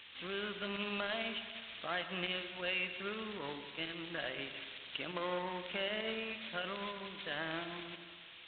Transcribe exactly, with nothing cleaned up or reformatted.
through the maze, fighting his way through oak and day. Kimball K. cuddled down.